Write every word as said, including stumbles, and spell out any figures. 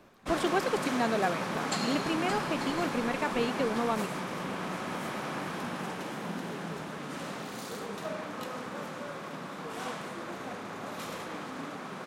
Por supuesto que estoy mirando la venta. El primer objetivo, el primer K P I que uno va a mirar.